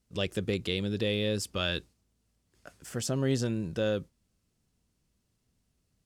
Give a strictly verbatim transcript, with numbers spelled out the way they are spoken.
like the big game of the day is, but for some reason the